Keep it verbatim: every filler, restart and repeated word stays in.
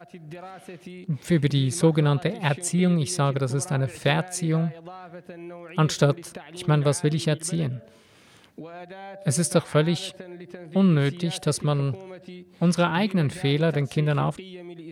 für die sogenannte Erziehung, ich sage, das ist eine Verziehung, anstatt, ich meine, was will ich erziehen? Es ist doch völlig unnötig, dass man unsere eigenen Fehler den Kindern auf